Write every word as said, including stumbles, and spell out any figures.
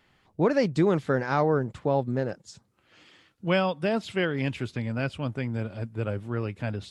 What are they doing for an hour and twelve minutes? Well, that's very interesting, and that's one thing that I, that I've really kind of